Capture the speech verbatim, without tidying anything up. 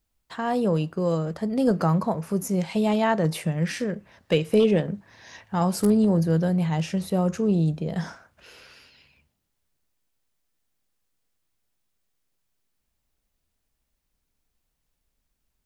它有一个，它那个港口附近黑压压的全是北非人，然后所以我觉得你还是需要注意一点。